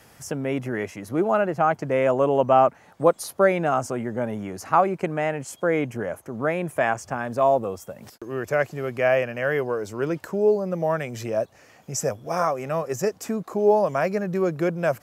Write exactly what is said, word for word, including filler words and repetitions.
some major issues. We wanted to talk today a little about what spray nozzle you're going to use, how you can manage spray drift, rain fast times, all those things. We were talking to a guy in an area where it was really cool in the mornings yet. He said, wow, you know, is it too cool? Am I going to do a good enough